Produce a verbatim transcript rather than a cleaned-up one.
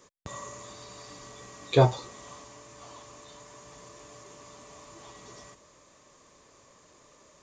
quatre.